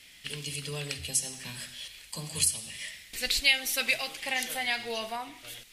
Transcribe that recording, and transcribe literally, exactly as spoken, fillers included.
w indywidualnych piosenkach konkursowych. Zaczniemy sobie od kręcenia głową.